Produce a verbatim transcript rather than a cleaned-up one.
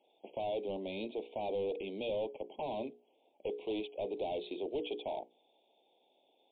find the remains of Father Emil Capon, a priest of the Diocese of Wichita.